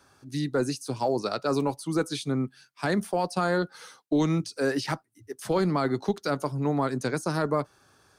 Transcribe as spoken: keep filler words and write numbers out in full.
wie bei sich zu Hause. Er hat also noch zusätzlich einen Heimvorteil und äh, ich habe vorhin mal geguckt, einfach nur mal Interesse halber,